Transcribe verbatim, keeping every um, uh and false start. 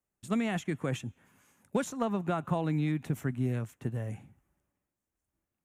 Let me ask you a question. What's the love of God calling you to forgive today?